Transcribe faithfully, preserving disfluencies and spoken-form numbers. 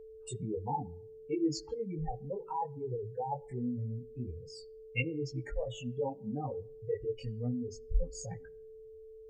to be alone, it is clear you have no idea what God-fearing is. And it is because you don't know that they can run this cycle